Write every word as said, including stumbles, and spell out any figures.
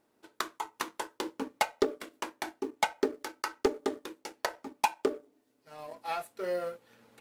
Now, after